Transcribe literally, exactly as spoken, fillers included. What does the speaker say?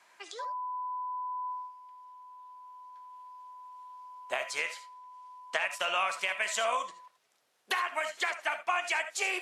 That's it? That's the last episode? That was just a bunch of cheap